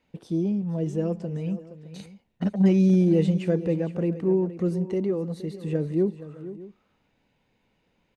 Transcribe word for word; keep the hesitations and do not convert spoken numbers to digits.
aqui, Moisés também. E a gente vai pegar para ir pro, pros interior. Não sei se tu já viu.